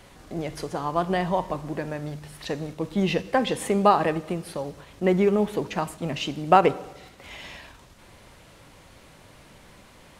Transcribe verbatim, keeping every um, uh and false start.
něco závadného a pak budeme mít střevní potíže. Takže Simba a Revitin jsou nedílnou součástí naší výbavy.